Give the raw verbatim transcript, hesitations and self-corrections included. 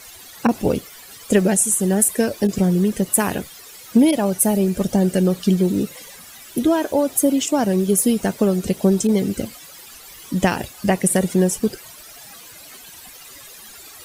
Apoi, trebuia să se nască într-o anumită țară. Nu era o țară importantă în ochii lumii, doar o țărișoară înghesuită acolo între continente. Dar, dacă s-ar fi născut